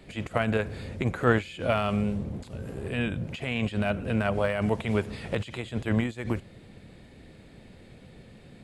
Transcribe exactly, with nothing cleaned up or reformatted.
trying to encourage um, change in that in that way. I'm working with Education Through Music, which